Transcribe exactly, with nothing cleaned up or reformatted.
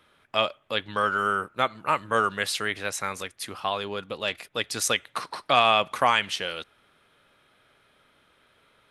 uh like murder, not not murder mystery because that sounds like too Hollywood, but like like just like cr uh crime shows.